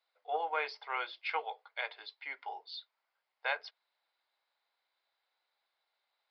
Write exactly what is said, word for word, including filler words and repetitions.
Always throws chalk at his pupils. That's